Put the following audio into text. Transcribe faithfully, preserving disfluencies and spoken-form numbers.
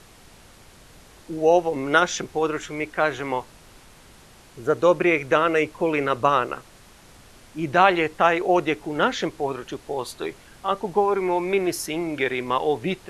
u ovom našem području mi kažemo za dobrijeg dana i kolina bana. I dalje taj odjek u našem području postoji. Ako govorimo o mini singerima, o vitezima,